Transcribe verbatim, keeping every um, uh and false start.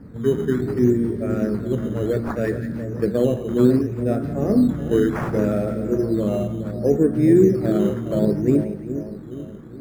Feel free to uh, look at my website, develop lean dot com. There's uh, a little uh, overview uh, called Lean